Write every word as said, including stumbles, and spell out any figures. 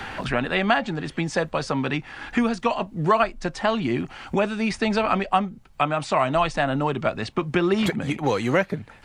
around it. They imagine that it's been said by somebody who has got a right to tell you whether these things are. I mean, I'm. I mean, I'm sorry. I know I sound annoyed about this, but believe me. You, what you reckon?